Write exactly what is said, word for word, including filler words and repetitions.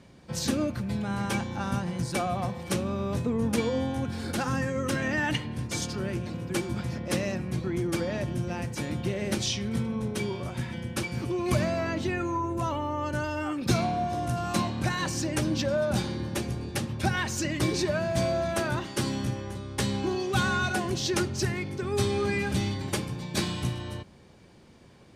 Took my eyes off of the road. I ran straight through every red light to get you where you wanna go. Passenger, passenger, why don't you take the